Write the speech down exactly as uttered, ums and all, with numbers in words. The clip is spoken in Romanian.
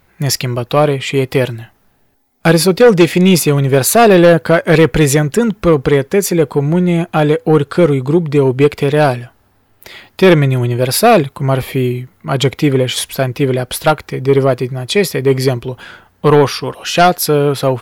neschimbătoare și eterne. Aristotel definise universalele ca reprezentând proprietățile comune ale oricărui grup de obiecte reale. Termenii universali, cum ar fi adjectivele și substantivele abstracte derivate din acestea, de exemplu, roșu, roșeață sau